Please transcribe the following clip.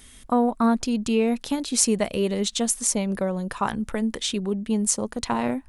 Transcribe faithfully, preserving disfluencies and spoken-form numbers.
Oh, Auntie dear, can't you see that Ada is just the same girl in cotton print that she would be in silk attire?